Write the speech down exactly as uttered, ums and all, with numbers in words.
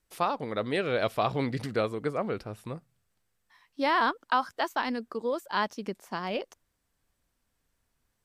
Erfahrung oder mehrere Erfahrungen, die du da so gesammelt hast, ne? Ja, auch das war eine großartige Zeit.